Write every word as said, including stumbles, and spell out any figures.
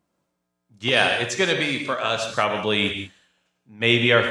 Yeah, it's going to be for us probably maybe our